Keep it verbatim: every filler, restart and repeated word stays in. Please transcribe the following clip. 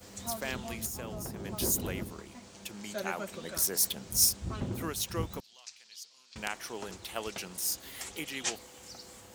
His family sells him into slavery to mete out an existence. Through a stroke of luck and his own natural intelligence, A J will